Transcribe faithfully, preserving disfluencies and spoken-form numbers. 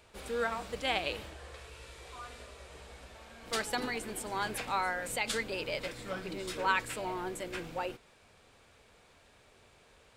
throughout the day. For some reason, salons are segregated between black salons and white.